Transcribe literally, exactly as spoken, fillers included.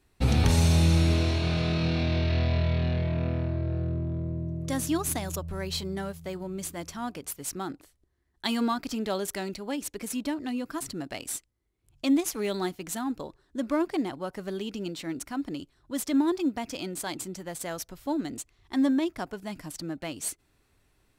Does your sales operation know if they will miss their targets this month? Are your marketing dollars going to waste because you don't know your customer base? In this real-life example, the broker network of a leading insurance company was demanding better insights into their sales performance and the makeup of their customer base.